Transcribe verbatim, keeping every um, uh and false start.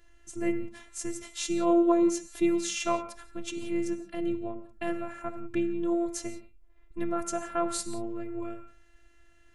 Lynn says she always feels shocked when she hears of anyone ever having been naughty, no matter how small they were.